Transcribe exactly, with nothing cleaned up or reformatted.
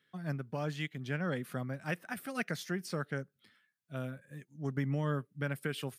and the buzz you can generate from it. I, I feel like a street circuit uh, it would be more beneficial